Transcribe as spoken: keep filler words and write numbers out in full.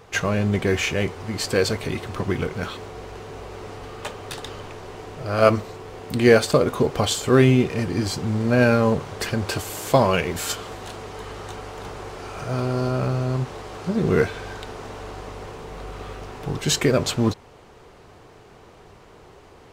try and negotiate these stairs. Okay, you can probably look now. Um, yeah, I started at quarter past three. It is now ten to five. Um, I think we're, we're just getting up towards